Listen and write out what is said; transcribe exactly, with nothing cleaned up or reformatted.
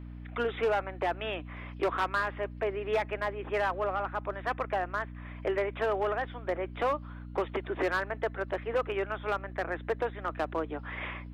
exclusivamente a mí. Yo jamás pediría que nadie hiciera huelga a la japonesa, porque además el derecho de huelga es un derecho constitucionalmente protegido que yo no solamente respeto, sino que apoyo.